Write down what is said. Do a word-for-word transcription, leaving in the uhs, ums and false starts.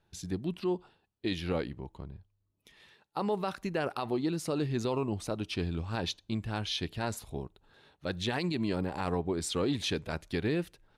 رسیده بود رو اجرایی بکنه. اما وقتی در اوایل سال هزار و نهصد و چهل و هشت این طرح شکست خورد و جنگ میان عرب و اسرائیل شدت گرفت،